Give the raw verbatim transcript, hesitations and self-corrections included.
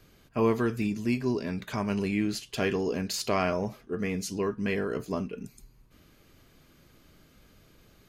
However, the legal and commonly used title and style remains Lord Mayor of London.